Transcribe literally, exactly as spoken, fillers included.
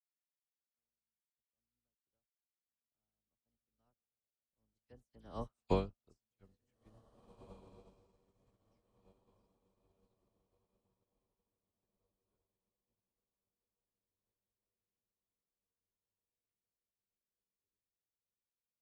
Den auch voll.